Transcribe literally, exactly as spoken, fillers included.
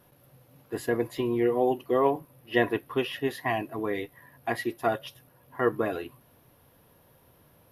The seventeen-year-old girl gently pushed his hand away as he touched her belly.